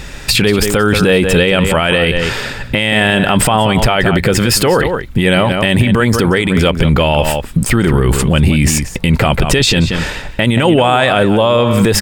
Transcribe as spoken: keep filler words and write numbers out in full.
Yesterday was Thursday, today I'm Friday, and I'm following Tiger because of his story, you know, and he brings the ratings up in golf through the roof when he's in competition. And you know why I love this